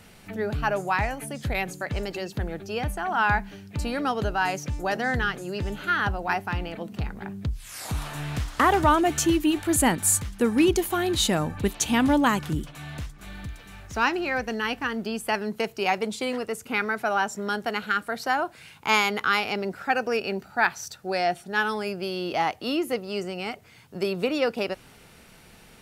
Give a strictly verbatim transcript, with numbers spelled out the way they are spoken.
through how to wirelessly transfer images from your D S L R to your mobile device, whether or not you even have a Wi-Fi enabled camera. Adorama T V presents The Redefined Show with Tamara Lackey. So I'm here with the Nikon D seven fifty. I've been shooting with this camera for the last month and a half or so, and I am incredibly impressed with not only the uh, ease of using it, the video capability,